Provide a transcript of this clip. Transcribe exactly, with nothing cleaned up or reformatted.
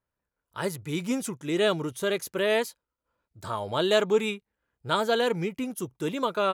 आयज बेगीन सुटली रे अमृतसर एक्सप्रेस? धांव मारल्यार बरी, नाजाल्यार मीटिंग चुकतली म्हाका.